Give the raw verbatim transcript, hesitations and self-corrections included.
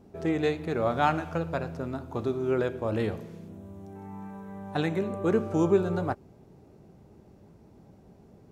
ത്തിലേക്ക് രോഗാണുക്കൾ പരത്തുന്ന കൊതുകുകളെ പോലെയോ അല്ലെങ്കിൽ ഒരു പൂവിൽ നിന്ന്